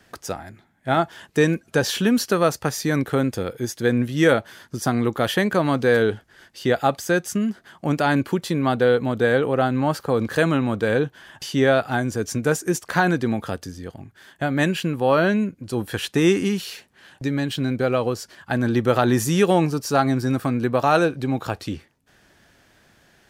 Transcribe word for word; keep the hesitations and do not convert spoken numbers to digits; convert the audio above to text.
sein. Ja, denn das Schlimmste, was passieren könnte, ist, wenn wir sozusagen Lukaschenka-Modell hier absetzen und ein Putin-Modell oder ein Moskau- und Kreml-Modell hier einsetzen. Das ist keine Demokratisierung. Ja, Menschen wollen, so verstehe ich die Menschen in Belarus, eine Liberalisierung sozusagen im Sinne von liberale Demokratie.